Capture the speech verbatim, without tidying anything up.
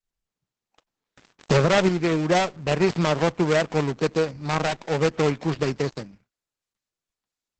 Kobrabide hura berriz margotu beharko lukete marrak hobeto ikus daitezen.